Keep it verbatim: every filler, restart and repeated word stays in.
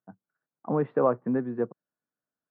Ama işte vaktinde biz yapa